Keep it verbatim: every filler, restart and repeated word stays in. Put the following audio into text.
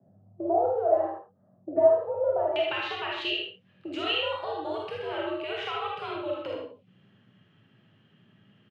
মৌর্যরা ব্রাহ্মণ্যবাদের পাশাপাশি জৈন ও বৌদ্ধ ধর্মকেও সমর্থন করত।